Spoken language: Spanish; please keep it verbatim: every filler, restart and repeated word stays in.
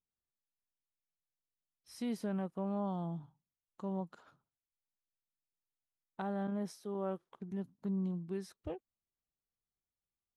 Sí, suena como, como c- Alan Stewart Whisper.